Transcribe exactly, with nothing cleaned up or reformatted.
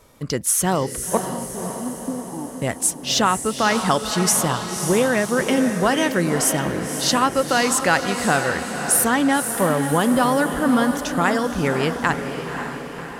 soap. It's Shopify helps you sell. Wherever and whatever you're selling, Shopify's got you covered. Sign up for a one dollar per month trial period at